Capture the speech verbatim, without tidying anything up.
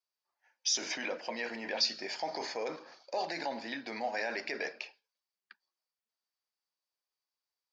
Ce fut la première université francophone hors des grandes villes de Montréal et Québec.